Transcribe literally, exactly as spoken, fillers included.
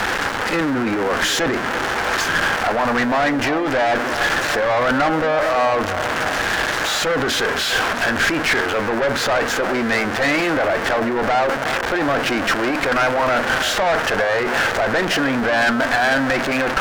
in New York City. I want to remind you that there are a number of services and features of the websites that we maintain that I tell you about pretty much each week, and I want to start today by mentioning them and making a